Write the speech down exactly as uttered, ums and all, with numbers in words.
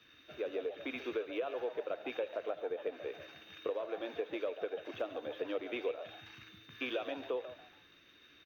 Y el espíritu de diálogo que practica esta clase de gente. Probablemente siga usted escuchándome, señor Idígoras. Y lamento